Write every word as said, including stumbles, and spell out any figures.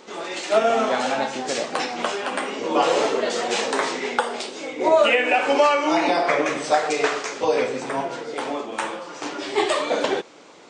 Yang mana sih deh? Quiebra como algo. Ah, ya, pero un saque todo el oficio.